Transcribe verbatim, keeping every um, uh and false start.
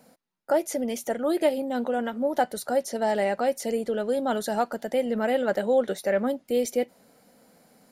Kaitseminister Luige hinnangul annab muudatus Kaitseväele ja Kaitseliidule võimaluse hakata tellima relvade hooldust ja remonti Eesti et-